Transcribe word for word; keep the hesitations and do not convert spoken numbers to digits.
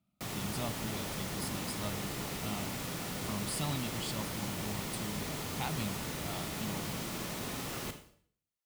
things up. You got to take this next level um, from selling it yourself door to door to having, uh, you know,